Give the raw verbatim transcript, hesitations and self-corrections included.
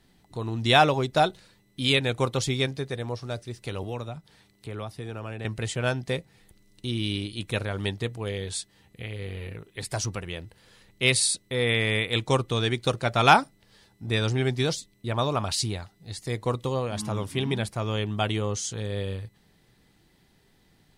con un diálogo y tal, y en el corto siguiente tenemos una actriz que lo borda, que lo hace de una manera impresionante y, y que realmente pues eh, está súper bien. Es eh, el corto de Víctor Català de dos mil veintidós llamado La Masía. Este corto ha estado en filming, ha estado en varios... Eh,